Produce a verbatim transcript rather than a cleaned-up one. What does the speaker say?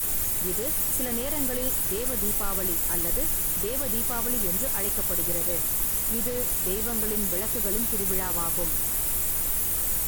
இது சில நேரங்களில் தேவ தீபாவளி அல்லது தேவ தீபாவளி என்று அழைக்கப்படுகிறது. இது தெய்வங்களின் விளக்குகளின் திருவிழாவாகும்.